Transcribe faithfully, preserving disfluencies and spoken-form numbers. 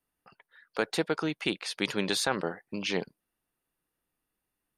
but typically peaks between December and June.